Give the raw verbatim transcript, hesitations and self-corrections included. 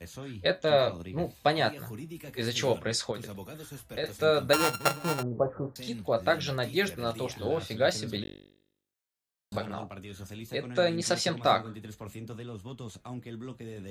Это, ну, понятно, из-за чего происходит. Это дает небольшую скидку, а также надежду на то, что, о, фига себе, погнал. Это не совсем так.